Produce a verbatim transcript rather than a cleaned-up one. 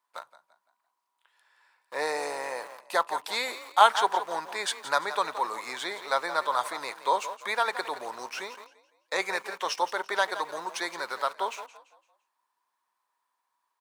Ε, και από εκεί άρχισε ο προπονητής να μην τον υπολογίζει, δηλαδή να τον αφήνει εκτός. Πήρανε και τον Μπονούτσι, έγινε τρίτο στόπερ, πήραν και τον Μπονούτσι, έγινε τέταρτος.